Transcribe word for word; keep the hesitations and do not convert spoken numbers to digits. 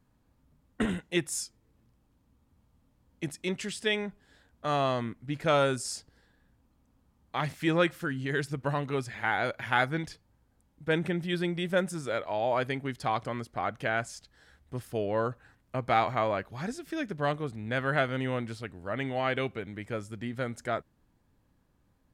it's it's interesting um, because I feel like for years the Broncos have haven't been confusing defenses at all. I think we've talked on this podcast before about how, like, why does it feel like the Broncos never have anyone just like running wide open because the defense got